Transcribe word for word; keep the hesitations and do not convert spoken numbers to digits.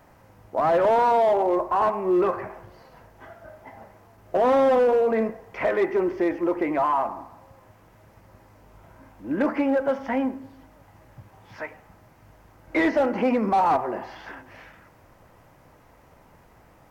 Why, all onlookers, all intelligences looking on, looking at the saints, say, isn't he marvelous?